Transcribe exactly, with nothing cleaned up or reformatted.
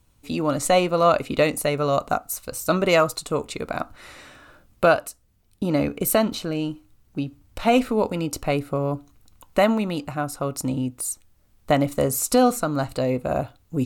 If you want to save a lot, if you don't save a lot, that's for somebody else to talk to you about. But, you know, essentially we pay for what we need to pay for, then we meet the household's needs. Then if there's still some left over, we